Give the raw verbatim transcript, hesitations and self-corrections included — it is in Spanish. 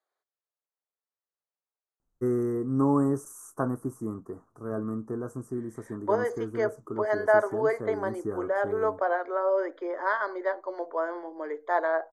Eh, no es tan eficiente. Realmente la sensibilización, Vos digamos que decís desde que la psicología pueden dar social se ha vuelta y evidenciado manipularlo que para el lado de que, ah, mira cómo podemos molestar a,